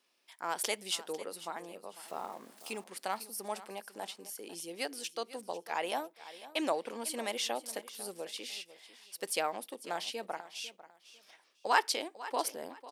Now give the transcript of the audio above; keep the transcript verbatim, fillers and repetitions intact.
а, след висшето образование в а, кинопространството, за да може по някакъв начин да се изявят, защото в България е много трудно да си намериш работа, след като завършиш специалност от нашия бранш. Обаче, после